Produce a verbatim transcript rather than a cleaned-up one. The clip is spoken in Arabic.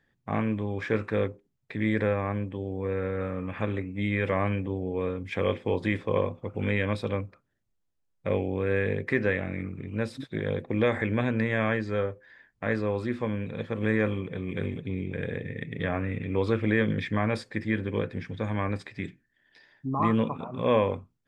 عنده شركة كبيرة، عنده آه، محل كبير، عنده آه، شغال في وظيفة حكومية مثلا، أو آه، كده يعني. الناس كلها حلمها إن هي عايزة عايزة وظيفة من الآخر، اللي هي ال ال ال ال يعني الوظيفة اللي هي مش مع ناس كتير دلوقتي، مش متاحة مع ناس كتير. دي معاك صح. نق... أنا آه